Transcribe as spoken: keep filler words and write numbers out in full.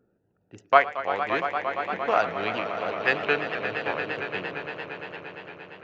Despite all this, people are doing it for attention and for entertainment.